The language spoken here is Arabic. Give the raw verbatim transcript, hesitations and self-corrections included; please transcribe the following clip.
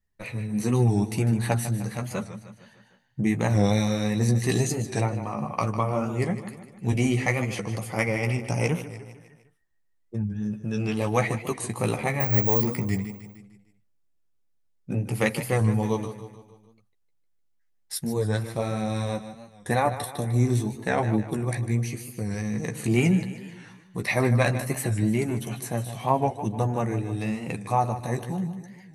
احنا هننزلوا تيم خمسة ضد خمسة. بيبقى لازم ت- لازم تلعب مع أربعة غيرك، ودي حاجة مش ألطف حاجة، يعني أنت عارف إن إن لو واحد توكسيك ولا حاجة هيبوظ لك الدنيا. أنت فاكر فاهم الموضوع ده. اسمه إيه ده؟ فتلعب تختار هيروز وبتاع، وكل واحد بيمشي في في لين، وتحاول بقى أنت تكسب اللين وتروح تساعد صحابك وتدمر ال- القاعدة بتاعتهم.